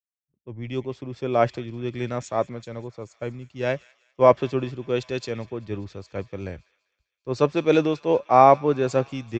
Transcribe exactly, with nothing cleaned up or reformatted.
तो वीडियो को शुरू से लास्ट तक जरूर देख लेना। साथ में चैनल को सब्सक्राइब नहीं किया है तो आपसे छोटी सी रिक्वेस्ट है, चैनल को जरूर सब्सक्राइब कर लें। तो सबसे पहले दोस्तों आप जैसा कि